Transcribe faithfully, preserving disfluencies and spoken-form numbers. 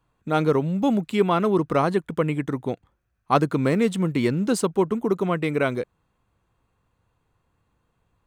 நாங்க ரொம்ப முக்கியமான ஒரு பிராஜக்ட் பண்ணிக்கிட்டு இருக்கோம், அதுக்கு மேனேஜ்மென்ட் எந்த சப்போர்டும் குடுக்க மாட்டேங்கறாங்க.